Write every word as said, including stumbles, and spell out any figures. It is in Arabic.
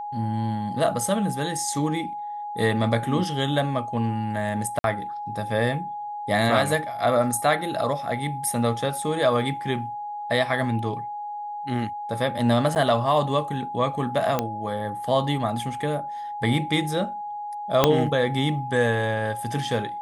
مم، لا بس انا بالنسبه لي السوري آه، ما باكلوش غير لما اكون آه، مستعجل، انت فاهم؟ يعني انا فاهمك. عايزك ابقى مستعجل اروح اجيب سندوتشات سوري او اجيب كريب، اي حاجه من دول. امم. انت فاهم؟ انما مثلا لو هقعد واكل واكل بقى وفاضي وما عنديش مشكله، بجيب بيتزا او امم. بجيب آه، فطير شرقي.